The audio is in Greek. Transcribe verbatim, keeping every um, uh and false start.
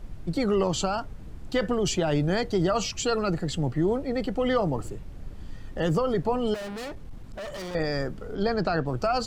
Η γλώσσα και πλούσια είναι και για όσους ξέρουν να τη χρησιμοποιούν είναι και πολύ όμορφη. Εδώ λοιπόν λένε, ε, ε, λένε τα ρεπορτάζ